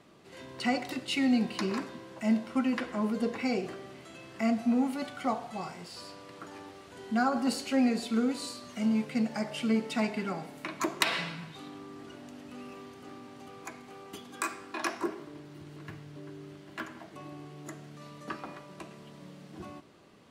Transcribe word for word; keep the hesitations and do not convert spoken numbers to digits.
Take the tuning key and put it over the peg and move it clockwise. Now the string is loose and you can actually take it off.